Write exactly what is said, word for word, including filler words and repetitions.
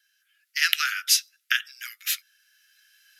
and labs at KnowBe four.